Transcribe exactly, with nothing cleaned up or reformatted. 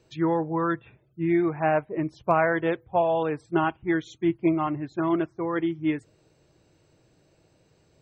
Your word, you have inspired it. Paul is not here speaking on his own authority. He is